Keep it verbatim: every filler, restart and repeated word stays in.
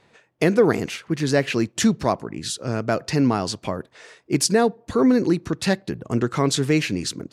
and the ranch, which is actually two properties uh, about ten miles apart, it's now permanently protected under conservation easement.